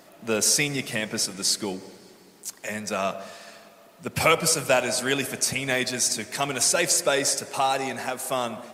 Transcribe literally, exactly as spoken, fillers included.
the senior campus of the school. And uh, the purpose of that is really for teenagers to come in a safe space to party and have fun